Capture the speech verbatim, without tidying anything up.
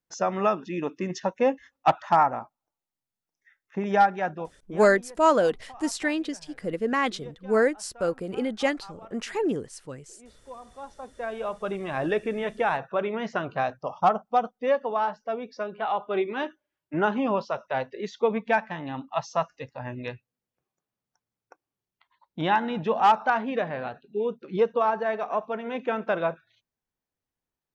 दशमलव जीरो तीन छके अठारह। Words followed, the strangest he could have imagined, words spoken in a gentle and tremulous voice. इसको हम कह सकते हैं ये अपरिमेय है, लेकिन ये क्या है? परिमेय संख्या है, तो हर प्रत्येक वास्तविक संख्या अपरिमेय नहीं हो सकता है, तो इसको भी क्या कहेंगे हम? असत्य कहेंगे। यानी जो आता ही रहेगा तो ये तो आ जाएगा अपरिमेय के अंतर्गत।